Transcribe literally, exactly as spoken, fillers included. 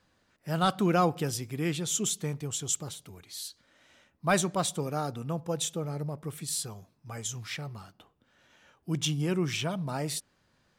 É natural que as igrejas sustentem os seus pastores. Mas o pastorado não pode se tornar uma profissão, mas um chamado. O dinheiro jamais